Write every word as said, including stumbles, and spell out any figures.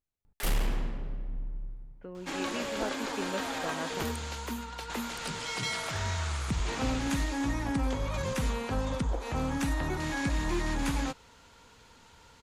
तो ये भी बहुत ही फेमस गाना था।